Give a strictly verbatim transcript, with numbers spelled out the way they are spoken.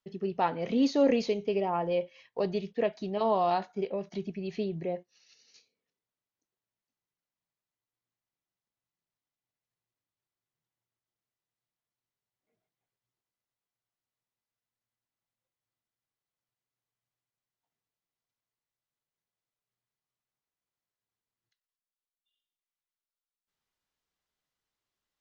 tipo di pane, riso, riso integrale o addirittura quinoa, altri, o altri tipi di fibre.